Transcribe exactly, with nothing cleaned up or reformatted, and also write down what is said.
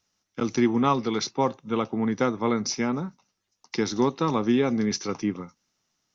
El Tribunal de l'Esport de la Comunitat Valenciana, que esgota la via administrativa.